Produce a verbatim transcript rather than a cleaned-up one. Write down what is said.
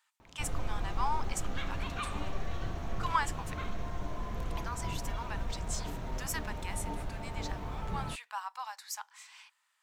Qu'est-ce qu'on met en avant? Est-ce qu'on peut parler de tout? Comment est-ce qu'on fait? Et donc c'est justement bah, l'objectif de ce podcast, c'est de vous donner déjà mon point de vue par rapport à tout ça.